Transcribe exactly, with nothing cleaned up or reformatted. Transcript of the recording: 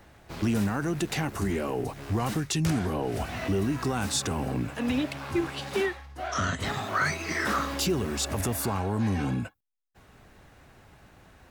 Leonardo DiCaprio, Robert De Niro, Lily Gladstone. I need you here. I am right here. Killers of the Flower Moon.